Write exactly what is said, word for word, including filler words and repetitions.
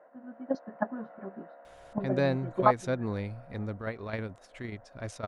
And then, quite suddenly, in the bright light of the street, I saw